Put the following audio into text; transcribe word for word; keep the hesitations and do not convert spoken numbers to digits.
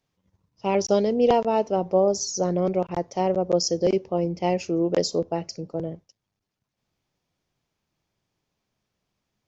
فرزانه میرود و باز زنان راحتتر و با صدایی پایینتر شروع به صحبت میکنند.